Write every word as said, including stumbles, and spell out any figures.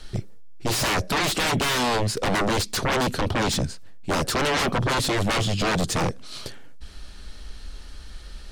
He had three straight games of at least twenty completions. He had twenty-one completions versus Georgia Tech.